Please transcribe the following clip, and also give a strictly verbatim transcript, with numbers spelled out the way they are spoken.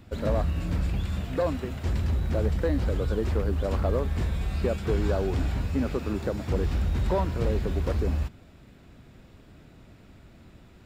El trabajo, donde la defensa de los derechos del trabajador sea prioridad una, y nosotros luchamos por eso, contra la desocupación.